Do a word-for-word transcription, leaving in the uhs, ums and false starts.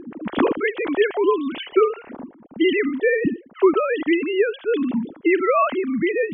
Sohbetim defolunmuştu. Dilimde Huday bin Yasın, İbrahim bin